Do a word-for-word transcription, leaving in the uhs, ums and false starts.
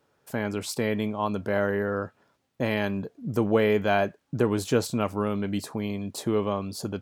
fans are standing on the barrier, and the way that there was just enough room in between two of them so that